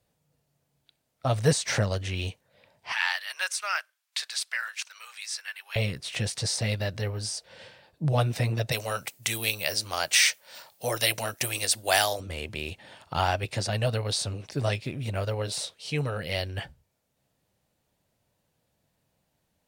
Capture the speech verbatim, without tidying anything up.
of this trilogy had, and that's not to disparage the movies in any way, it's just to say that there was one thing that they weren't doing as much, or they weren't doing as well, maybe, uh, because I know there was some, like, you know, there was humor in